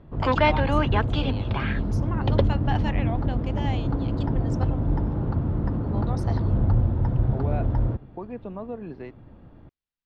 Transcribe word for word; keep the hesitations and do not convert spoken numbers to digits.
고가도로 옆길입니다. بس هم عندهم فرق بقى فرق العملة وكده يعني أكيد بالنسبة لهم الموضوع سهل. هو وجهة النظر اللي زي